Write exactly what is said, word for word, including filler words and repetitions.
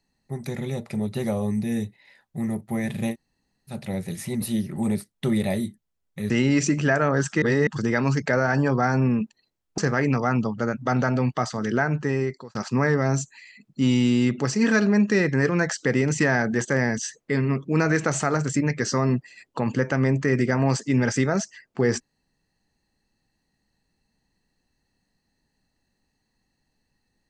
punto de realidad que hemos llegado donde uno puede re a través del cine, si uno estuviera ahí. Es, Sí, sí, claro, es que, eh, pues digamos que cada año van, se va innovando, da- van dando un paso adelante, cosas nuevas, y pues sí, realmente tener una experiencia de estas, en una de estas salas de cine que son completamente, digamos, inmersivas, pues